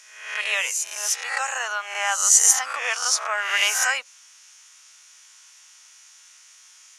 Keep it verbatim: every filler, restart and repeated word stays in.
superiores y los picos redondeados están cubiertos por brezo y